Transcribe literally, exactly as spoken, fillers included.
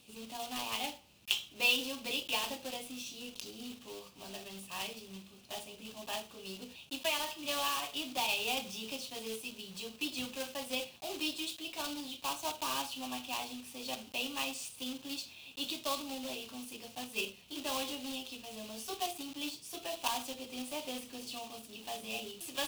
Mas então, Nayara, beijo, obrigada por assistir aqui, por mandar mensagem, por estar sempre em contato comigo. E foi ela que me deu a ideia, a dica de fazer esse vídeo. Pediu pra eu fazer um vídeo explicando de passo a passo de uma maquiagem que seja bem mais simples e que todo mundo aí consiga fazer. Então hoje eu vim aqui fazer uma super simples, super fácil, que eu tenho certeza que vocês vão conseguir fazer aí. Se você